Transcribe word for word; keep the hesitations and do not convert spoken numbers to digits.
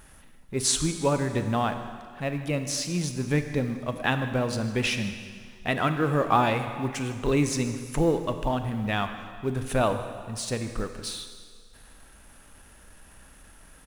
If Sweetwater did not, had again seized the victim of Amabel's ambition, and under her eye, which was blazing full upon him now, with a fell and steady purpose.